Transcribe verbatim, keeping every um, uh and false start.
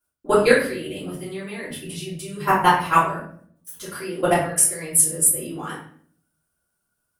what you're creating within your marriage, because you do have that power to create whatever experience it is that you want.